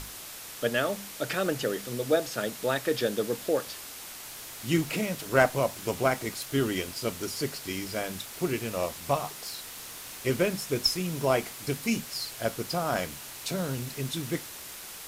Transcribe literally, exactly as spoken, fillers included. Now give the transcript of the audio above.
But now, a commentary from the website Black Agenda Report. You can't wrap up the black experience of the sixties and put it in a box. Events that seemed like defeats at the time turned into victories.